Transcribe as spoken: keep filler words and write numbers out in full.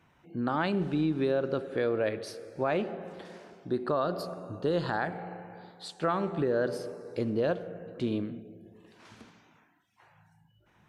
nine B were the favorites. Why? Because they had strong players in their team.